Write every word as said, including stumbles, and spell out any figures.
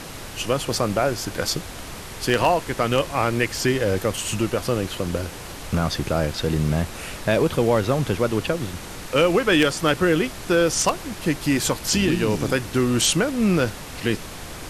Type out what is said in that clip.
Souvent, soixante balles, c'est assez. C'est rare que tu en as en excès euh, quand tu tues deux personnes avec soixante balles. Non, c'est clair, solidement. Euh, outre Warzone, tu as joué à d'autres choses? Euh, oui, ben il y a Sniper Elite cinq qui est sorti oui. il y a peut-être deux semaines. Je l'ai